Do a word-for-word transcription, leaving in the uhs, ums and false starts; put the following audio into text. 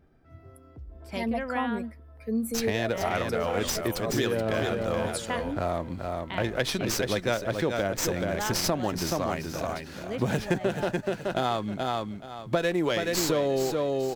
Take and it around. And I don't know. It's it's really yeah, bad yeah, though. Yeah. Um, um, I, I shouldn't say like that. I feel bad saying that because someone designed that. But um, um, but anyway, so so